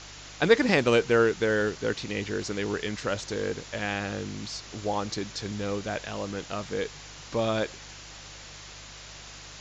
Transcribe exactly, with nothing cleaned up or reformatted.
and they can handle it. They're they're they're teenagers, and they were interested and wanted to know that element of it. But